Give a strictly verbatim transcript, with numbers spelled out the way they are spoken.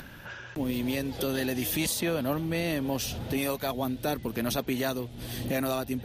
Movimiento del edificio enorme, hemos tenido que aguantar porque nos ha pillado, ya no daba tiempo